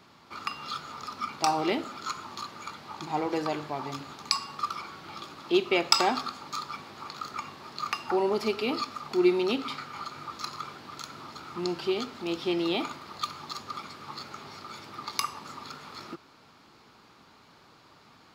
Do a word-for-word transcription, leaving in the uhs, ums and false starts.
তাহলে ভালো রেজাল্ট পাবেন। এই প্যাকটা পনেরো থেকে কুড়ি মিনিট মুখে মেখে নিয়ে